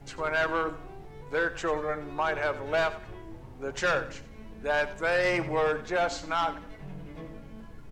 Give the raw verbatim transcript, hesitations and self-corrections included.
whenever their children might have left the church, that they were just not